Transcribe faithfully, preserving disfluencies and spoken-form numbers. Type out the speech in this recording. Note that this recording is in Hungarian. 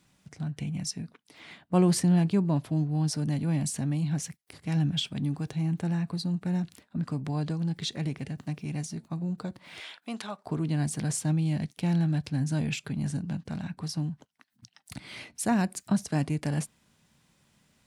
tényezők. Valószínűleg jobban fogunk vonzódni egy olyan személyhez, kellemes vagy nyugodt helyen találkozunk vele, amikor boldognak és elégedetnek érezzük magunkat, mint ha akkor ugyanezzel a személlyel egy kellemetlen, zajos környezetben találkozunk. Sartre azt feltételezte,